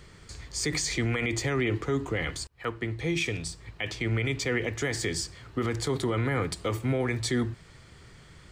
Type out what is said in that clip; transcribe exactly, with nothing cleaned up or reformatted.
Six humanitarian programs helping patients at humanitarian addresses with a total amount of more than two